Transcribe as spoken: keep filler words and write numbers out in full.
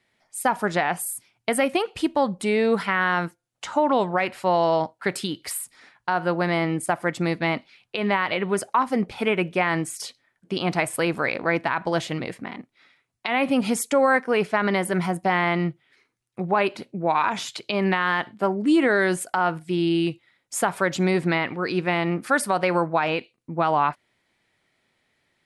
suffragists is I think people do have total rightful critiques of the women's suffrage movement in that it was often pitted against the anti-slavery, right, the abolition movement. And I think historically feminism has been whitewashed in that the leaders of the suffrage movement were even, first of all, they were white, well off.